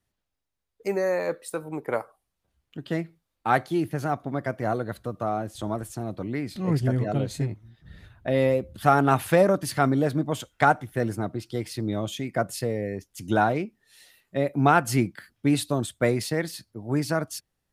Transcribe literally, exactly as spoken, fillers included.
είναι, πιστεύω, μικρά. Οκ. Okay. Άκη, θες να πούμε κάτι άλλο για αυτό τις ομάδες της Ανατολής? Okay, έχεις κάτι άλλο εσύ? Ε, θα αναφέρω τις χαμηλές, μήπως κάτι θέλεις να πεις και έχεις σημειώσει, κάτι σε τσιγκλάει. Ε, Magic, Pistons, Pacers, Wizards,